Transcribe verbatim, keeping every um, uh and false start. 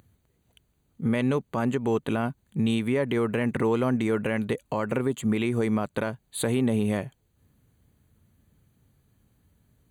ਮੈਨੂੰ ਪੰਜ ਬੋਤਲਾਂ Nivea deodorant roll on deodorant ਦੇ ਆਰਡਰ ਵਿੱਚ ਮਿਲੀ ਹੋਈ ਮਾਤਰਾ ਸਹੀ ਨਹੀਂ ਹੈ।